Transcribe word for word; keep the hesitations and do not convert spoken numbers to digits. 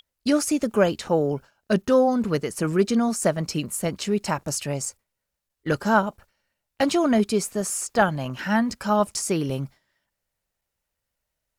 you'll see the Great Hall, adorned with its original seventeenth century tapestries. Look up, and you'll notice the stunning hand-carved ceiling